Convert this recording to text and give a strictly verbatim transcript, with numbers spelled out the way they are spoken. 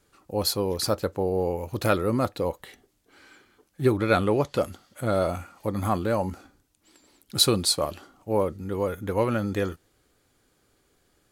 Och så satt jag på hotellrummet och gjorde den låten. Uh, och den handlade om Sundsvall. Och det var, det var väl en del